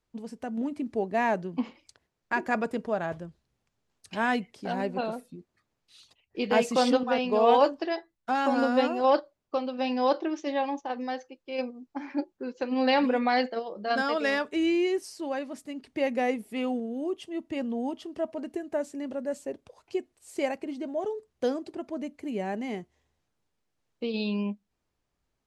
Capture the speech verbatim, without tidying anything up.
quando você tá muito empolgado, acaba a temporada. Ai, que raiva que eu Aham. fico. E daí Assisti quando uma vem agora. outra, quando vem Aham. outra, quando vem outra, você já não sabe mais o que que você não lembra E mais da, da não anterior. lembro. Isso, aí você tem que pegar e ver o último e o penúltimo para poder tentar se lembrar da série. Por que será que eles demoram tanto para poder criar, né? Sim.